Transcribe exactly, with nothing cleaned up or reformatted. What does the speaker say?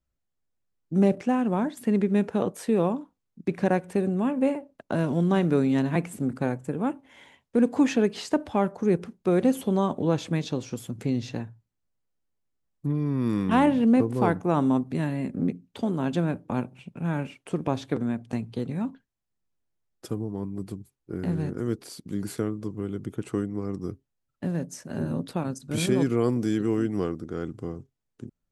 Map'ler var. Seni bir map'e atıyor. Bir karakterin var ve e, online bir oyun, yani herkesin bir karakteri var. Böyle koşarak işte parkur yapıp böyle sona ulaşmaya çalışıyorsun, finish'e. Hmm, Her map tamam. farklı ama yani mi- tonlarca map var. Her tur başka bir map denk geliyor. Tamam, anladım. Ee, Evet, evet, bilgisayarda da böyle birkaç oyun vardı. evet, Ee, e, o tarz Bir böyle. şey Run diye bir oyun vardı galiba.